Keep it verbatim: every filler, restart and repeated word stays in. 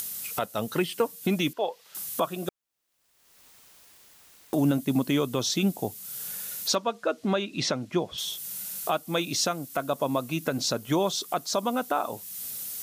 at ang Kristo? Hindi po. Pakinggan unang Timoteo two five. Sapagkat may isang Diyos at may isang tagapamagitan sa Diyos at sa mga tao,